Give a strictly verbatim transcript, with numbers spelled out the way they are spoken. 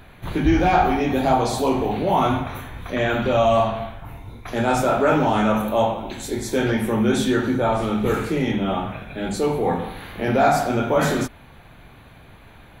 To do that, we need to have a slope of one, and uh, and that's that red line up, up extending from this year, two thousand thirteen, uh, and so forth. And that's and the question is,